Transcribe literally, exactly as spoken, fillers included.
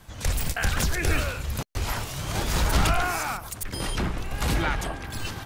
Flatter.